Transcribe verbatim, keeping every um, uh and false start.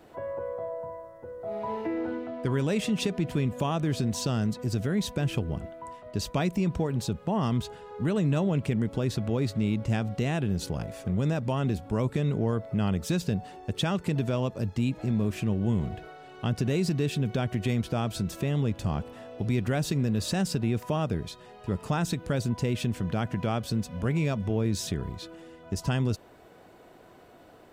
The relationship between fathers and sons is a very special one. Despite the importance of moms, really no one can replace a boy's need to have dad in his life. And when that bond is broken or non-existent, a child can develop a deep emotional wound. On today's edition of Doctor James Dobson's Family Talk, we'll be addressing the necessity of fathers through a classic presentation from Doctor Dobson's Bringing Up Boys series. His timeless